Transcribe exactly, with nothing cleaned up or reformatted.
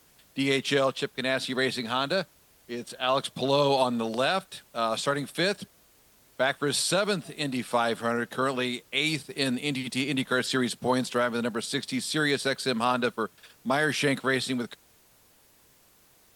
D H L Chip Ganassi Racing Honda. It's Alex Palou on the left, uh, starting fifth. Back for his seventh Indy five hundred, currently eighth in Indy IndyCar Series points, driving the number sixty Sirius X M Honda for Meyer Shank Racing with